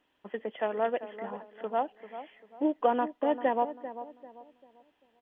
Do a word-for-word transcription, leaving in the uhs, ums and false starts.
muhafizəkarlar və islahatçılar bu qanadlar cavab